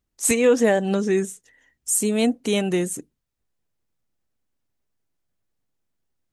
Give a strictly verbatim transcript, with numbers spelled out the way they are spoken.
Sí, o sea, no sé s- si me entiendes.